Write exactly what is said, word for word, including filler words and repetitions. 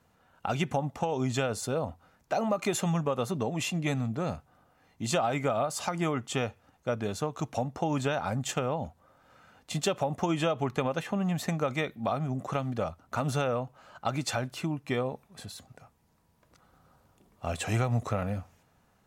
아기 범퍼 의자였어요. 딱 맞게 선물 받아서 너무 신기했는데 이제 아이가 사 개월째가 돼서 그 범퍼 의자에 앉혀요. 진짜 범퍼 의자 볼 때마다 현우님 생각에 마음이 뭉클합니다. 감사해요. 아기 잘 키울게요. 하셨습니다. 아, 저희가 뭉클하네요.